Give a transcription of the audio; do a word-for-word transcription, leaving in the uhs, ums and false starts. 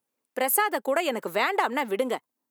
பிரசாத கூட எனக்கு வேண்டாம்னா விடுங்க.